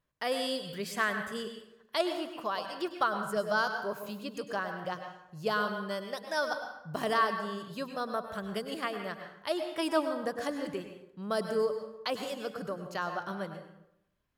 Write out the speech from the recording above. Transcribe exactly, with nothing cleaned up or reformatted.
ꯑꯩ ꯕ꯭ꯔꯤꯁꯥꯟꯊꯤ, ꯑꯩꯒꯤ ꯈ꯭ꯋꯥꯏꯗꯒꯤ ꯄꯥꯝꯖꯕ ꯀꯣꯐꯤꯒꯤ ꯗꯨꯀꯥꯟꯒ ꯌꯥꯝꯅ ꯅꯛꯅꯕ ꯚꯥꯔꯥꯒꯤ ꯌꯨꯝ ꯑꯃ ꯐꯪꯒꯅꯤ ꯍꯥꯏꯅ ꯑꯩ ꯀꯩꯗꯧꯅꯨꯡꯗ ꯈꯜꯂꯨꯗꯦ꯫ ꯃꯗꯨ ꯑꯍꯦꯟꯕ ꯈꯨꯗꯣꯡꯆꯥꯕ ꯑꯃꯅꯤ꯫